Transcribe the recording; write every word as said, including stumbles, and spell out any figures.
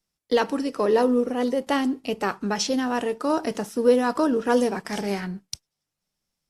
Lapurdiko lau lurraldetan eta Baxenabarreko eta Zuberoako lurralde bakarrean.